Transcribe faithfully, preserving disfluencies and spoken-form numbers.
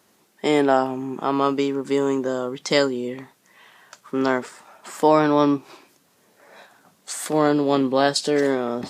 And um, I'm going to be reviewing the Retaliator from Nerf. four in one four in one blaster, uh,